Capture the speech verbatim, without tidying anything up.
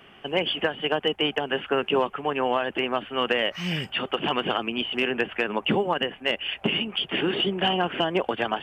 ね、日差しが出ていたんですけど、今日は雲に覆われていますので、はい、ちょっと寒さが身に染みるんですけれども、今日はですね、電気通信大学さんにお邪魔